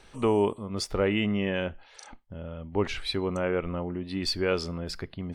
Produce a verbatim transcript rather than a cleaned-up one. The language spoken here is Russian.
Настроение больше всего, наверное, у людей связанное с какими-то